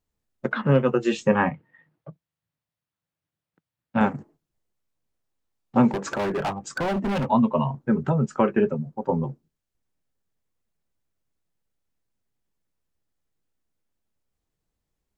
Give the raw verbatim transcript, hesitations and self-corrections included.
髪の形してない。うん。何個使われて、あ、使われてないのもあんのかな。でも多分使われてると思う、ほとんど。